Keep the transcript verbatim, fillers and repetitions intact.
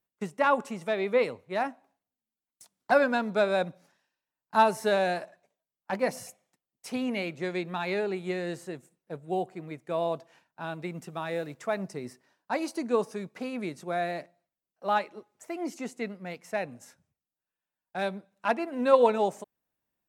Because doubt is very real, yeah? I remember um, as, uh, I guess, teenager in my early years of, of walking with God and into my early twenties, I used to go through periods where, like, things just didn't make sense. Um, I didn't know an awful